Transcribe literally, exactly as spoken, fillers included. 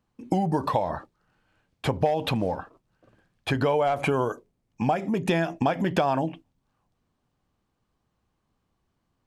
Uber car to Baltimore to go after Mike McDan- Mike McDonald,